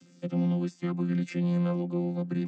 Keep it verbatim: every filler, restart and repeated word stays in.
Этому новости об увеличении налогового бремени